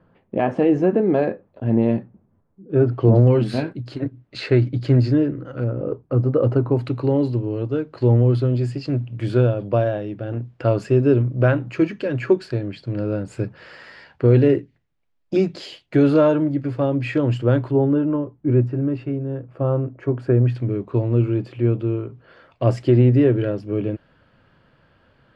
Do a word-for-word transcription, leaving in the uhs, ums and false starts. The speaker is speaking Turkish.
Yani sen izledin mi? Hani Evet, Clone Wars ikincisinde. iki, şey ikincinin e, adı da Attack of the Clones'du bu arada. Clone Wars öncesi için güzel abi, bayağı iyi. Ben tavsiye ederim. Ben çocukken çok sevmiştim nedense. Böyle ilk göz ağrım gibi falan bir şey olmuştu. Ben klonların o üretilme şeyini falan çok sevmiştim. Böyle klonlar üretiliyordu. Askeriydi ya biraz böyle.